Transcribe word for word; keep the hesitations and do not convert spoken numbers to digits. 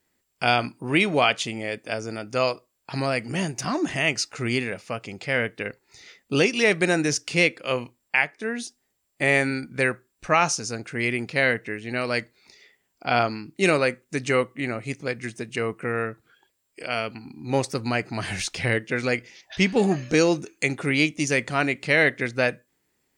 um, rewatching it as an adult, I'm like, man, Tom Hanks created a fucking character. Lately, I've been on this kick of actors and their process on creating characters. You know, like, um, you know, like the joke. You know, Heath Ledger's the Joker. Um, most of Mike Myers' characters, like people who build and create these iconic characters that